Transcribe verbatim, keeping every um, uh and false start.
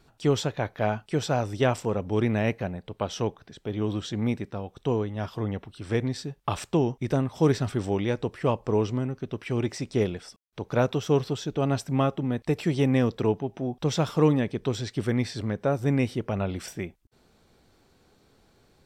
Και όσα κακά και όσα αδιάφορα μπορεί να έκανε το Πασόκ της περίοδου Σιμίτη τα οκτώ εννιά χρόνια που κυβέρνησε, αυτό ήταν χωρίς αμφιβολία το πιο απρόσμενο και το πιο ρηξικέλευθο. Το κράτος όρθωσε το ανάστημά του με τέτοιο γενναίο τρόπο που τόσα χρόνια και τόσες κυβερνήσεις μετά δεν έχει επαναληφθεί.